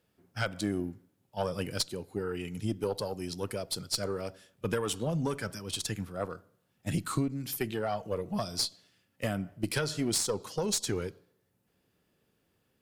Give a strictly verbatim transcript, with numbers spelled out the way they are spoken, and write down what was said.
had to do all that like S Q L querying, and he built all these lookups and et cetera. But there was one lookup that was just taking forever, and he couldn't figure out what it was. And because he was so close to it,